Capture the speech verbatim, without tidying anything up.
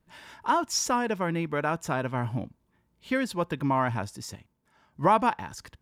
outside of our neighborhood, outside of our home. Here's what the Gemara has to say. Rabbah asked,